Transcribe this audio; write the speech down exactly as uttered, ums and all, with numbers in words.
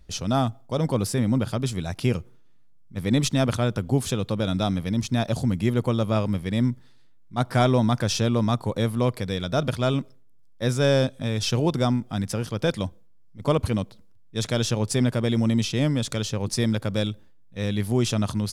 שונה, קודם כל עושים אימון בכלל בשביל להכיר. מבינים שנייה בכלל את הגוף של אותו בן אדם, מבינים שנייה איך הוא מגיב לכל דבר, מבינים מה קל לו, מה קשה לו, מה כואב לו, כדי לדעת בכלל איזה שירות גם אני צריך לתת לו, מכל הבחינות. יש כאלה שרוצים לקבל אימונים אישיים, יש כאלה שרוצים לקבל ליווי שאנחנו